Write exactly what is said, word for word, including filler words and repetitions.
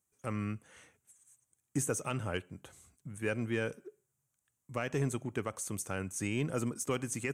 Ähm, ist das anhaltend? Werden wir weiterhin so gute Wachstumszahlen sehen? Also es deutet sich jetzt